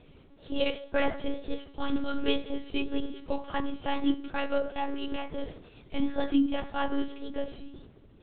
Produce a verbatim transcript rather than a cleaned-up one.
He expressed his disappointment with his siblings for understanding tribal family matters and letting their fathers' legacy.